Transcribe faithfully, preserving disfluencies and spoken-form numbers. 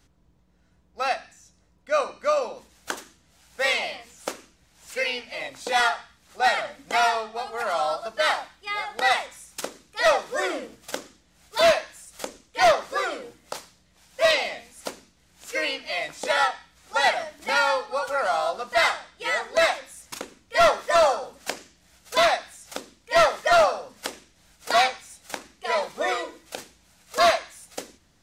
Let's go gold! Fans, scream and shout, let them know what we're all about. Yeah, let's go blue! Let's go blue! Fans, scream and shout, let them know what we're all about. Yeah, let's go gold! Let's go gold! Let's go blue!